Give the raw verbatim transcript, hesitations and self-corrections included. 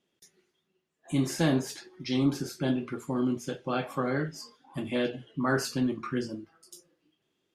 Incensed, James suspended performance at Blackfriars and had Marston imprisoned.